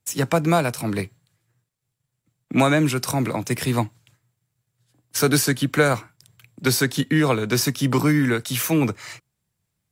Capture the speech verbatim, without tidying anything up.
Il n'y a pas de mal à trembler. Moi-même, je tremble en t'écrivant. Sois de ceux qui pleurent, de ceux qui hurlent, de ceux qui brûlent, qui fondent,